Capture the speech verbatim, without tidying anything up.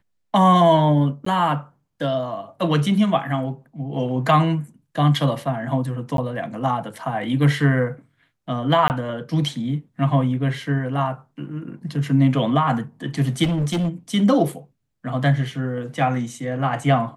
哦，辣的，呃我今天晚上我我我刚刚吃了饭，然后就是做了两个辣的菜，一个是呃辣的猪蹄，然后一个是辣，呃就是那种辣的，就是金金金豆腐，然后但是是加了一些辣酱